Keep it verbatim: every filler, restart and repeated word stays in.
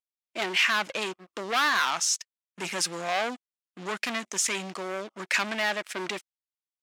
and have a blast because we're all working at the same goal. We're coming at it from different